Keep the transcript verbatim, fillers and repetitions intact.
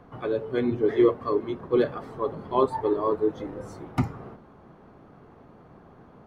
علتهای نژادی و قومی کل افراد خاص به لحاظ جنسی